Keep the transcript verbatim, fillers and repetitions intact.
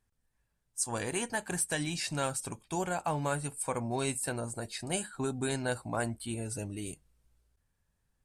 Своєрідна кристалічна структура алмазів формується на значних глибинах мантії Землі.